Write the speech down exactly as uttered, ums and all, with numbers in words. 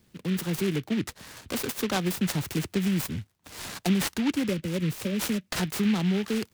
unserer Seele gut. Das ist sogar wissenschaftlich bewiesen. Eine Studie der beiden Forscher Kazuma Mori